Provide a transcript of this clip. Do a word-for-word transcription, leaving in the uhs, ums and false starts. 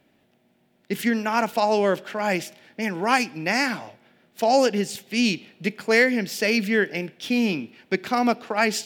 If you're not a follower of Christ, man, right now, fall at his feet, declare him Savior and King, become a Christ